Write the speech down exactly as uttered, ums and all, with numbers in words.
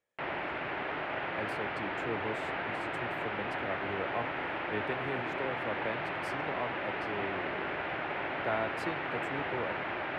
altså direktør hos Institut for Menneskerettigheder, om øh, den her historie fra Berlingske Tidende om, at øh, der er ting, der tyder på, at